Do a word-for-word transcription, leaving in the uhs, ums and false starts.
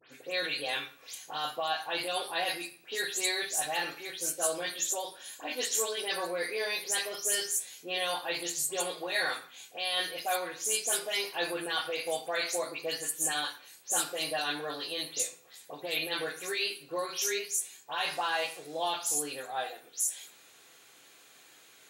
repaired again. Uh, but I don't, I have pierced ears. I've had them pierced since elementary school. I just really never wear earrings, necklaces. You know, I just don't wear them. And if I were to see something, I would not pay full price for it because it's not something that I'm really into. Okay, number three, groceries. I buy lots of liter items.